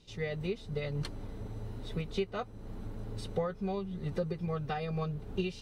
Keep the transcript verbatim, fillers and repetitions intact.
reddish, then switch it up, sport mode, little bit more diamond-ish